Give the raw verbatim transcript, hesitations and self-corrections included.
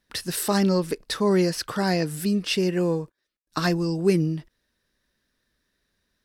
to the final victorious cry of Vincero, I will win.